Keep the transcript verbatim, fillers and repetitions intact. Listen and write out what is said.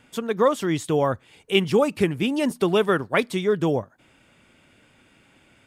From the grocery store, enjoy convenience delivered right to your door.